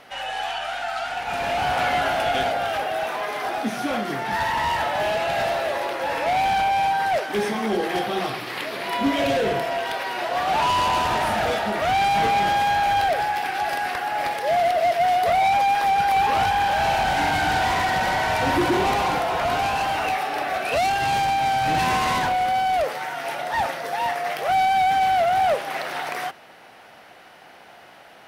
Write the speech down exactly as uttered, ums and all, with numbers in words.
Laissons-nous, on n'est pas là. Bougez-les.